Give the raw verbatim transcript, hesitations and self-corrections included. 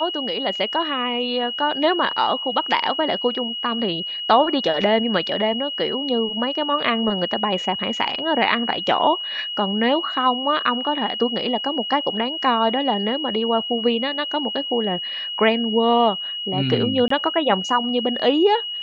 Tôi nghĩ là sẽ có hai có nếu mà ở khu Bắc đảo với lại khu trung tâm thì tối đi chợ đêm, nhưng mà chợ đêm nó kiểu như mấy cái món ăn mà người ta bày sạp hải sản á, rồi ăn tại chỗ. Còn nếu không á, ông có thể tôi nghĩ là có một cái cũng đáng coi, đó là nếu mà đi qua khu Vin á, nó có một cái khu là Grand World, là kiểu như Ừm, nó có cái dòng sông như bên Ý á,